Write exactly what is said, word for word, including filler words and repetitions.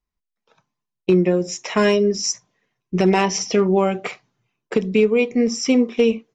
In those times, the masterwork could be written simply